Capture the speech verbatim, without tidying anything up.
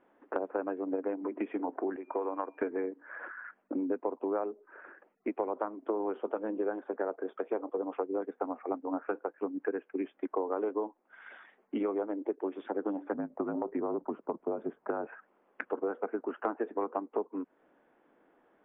Traz ademais onde ven moitísimo público do norte de, de Portugal, e, polo tanto, eso tamén lle dá ese carácter especial. Non podemos olvidar que estamos falando dunha festa que é un interés turístico galego, e, obviamente, pois, ese recoñecemento ben motivado pois, por todas estas por todas estas circunstancias, e, polo tanto,